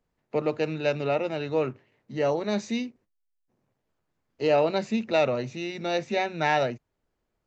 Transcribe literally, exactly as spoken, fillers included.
por lo que le anularon el gol. Y aún así, y aún así, claro, ahí sí no decían nada.